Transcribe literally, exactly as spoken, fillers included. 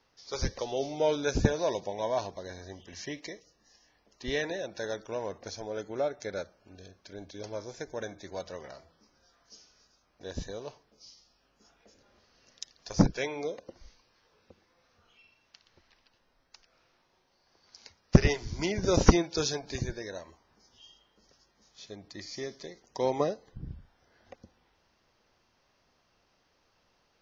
Entonces, como un mol de C O dos, lo pongo abajo para que se simplifique, tiene, antes calculamos el peso molecular, que era de treinta y dos más doce, cuarenta y cuatro gramos de C O dos. Entonces tengo tres mil doscientos ochenta y siete gramos. ochenta y siete,